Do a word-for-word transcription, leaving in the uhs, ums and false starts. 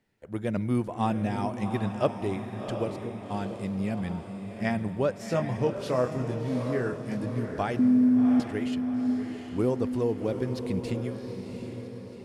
We're going to move on now and get an update to what's going on in Yemen and what some hopes are for the new year and the new Biden administration. Will the flow of weapons continue?